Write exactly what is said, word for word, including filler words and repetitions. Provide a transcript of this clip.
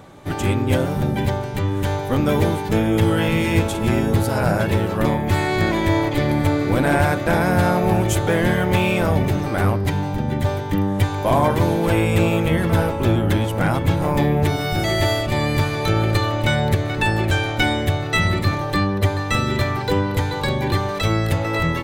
Virginia, from those Blue Ridge hills I did roam. When I die, won't you bury me on the mountain, far away near my Blue Ridge Mountain home?